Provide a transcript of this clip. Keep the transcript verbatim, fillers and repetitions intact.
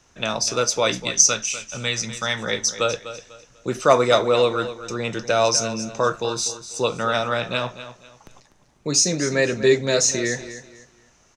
now, so that's why you get such amazing frame rates, but we've probably got well over three hundred thousand particles floating around right now. We seem to have made a big mess here.